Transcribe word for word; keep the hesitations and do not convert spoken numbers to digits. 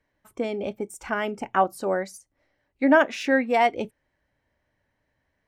Often, if it's time to outsource, you're not sure yet if